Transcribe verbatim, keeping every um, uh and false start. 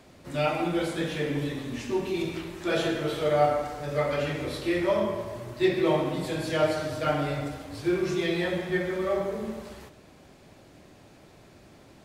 na Uniwersytecie Muzyki i Sztuki w klasie profesora Edwarda Ziękowskiego. Dyplom licencjacki zdanie z wyróżnieniem w ubiegłym roku.